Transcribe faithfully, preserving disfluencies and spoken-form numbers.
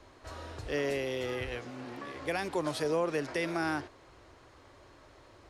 eh, gran conocedor del tema.